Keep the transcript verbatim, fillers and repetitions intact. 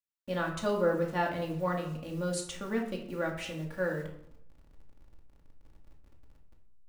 In October, without any warning, a most terrific eruption occurred.